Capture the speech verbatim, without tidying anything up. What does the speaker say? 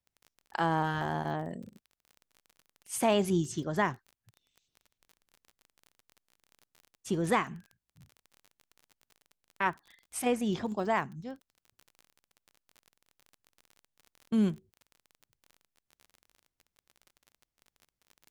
Ờ, xe gì chỉ có giảm, chỉ có giảm. À, xe gì không có giảm chứ. Ừ.